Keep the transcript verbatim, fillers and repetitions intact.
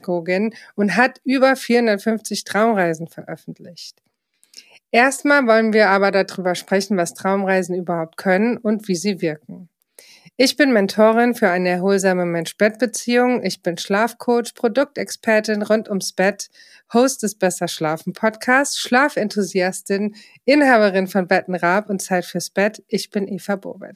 Pädagogin und hat über vierhundertfünfzig Traumreisen veröffentlicht. Erstmal wollen wir aber darüber sprechen, was Traumreisen überhaupt können und wie sie wirken. Ich bin Mentorin für eine erholsame Mensch-Bett-Beziehung. Ich bin Schlafcoach, Produktexpertin rund ums Bett, Host des Besser Schlafen Podcasts, Schlafenthusiastin, Inhaberin von Bettenraab und Zeit fürs Bett. Ich bin Eva Bobert.